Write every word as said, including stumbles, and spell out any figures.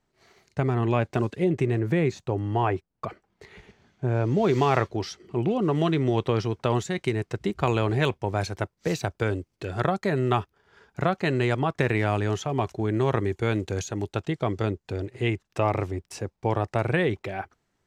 Tämän on laittanut entinen Veiston Maikka. Moi Markus. Luonnon monimuotoisuutta on sekin, että tikalle on helppo väsätä pesäpönttö. Rakenna, rakenne ja materiaali on sama kuin normipöntöissä, mutta tikan pönttöön ei tarvitse porata reikää.